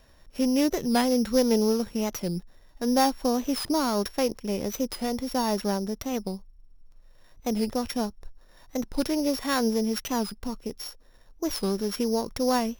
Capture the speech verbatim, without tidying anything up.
He knew that men and women were looking at him, and therefore he smiled faintly as he turned his eyes round the table. Then he got up, and putting his hands in his trouser pockets, whistled as he walked away.